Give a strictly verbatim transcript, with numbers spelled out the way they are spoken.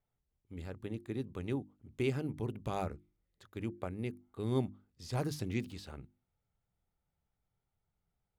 مہربٲنی کٔرتھ بٔنِو بییہِ ہَن بوردبار تہٕ کٔرِو پننہِ کٲم زیادٕ سنجیدگی سان۔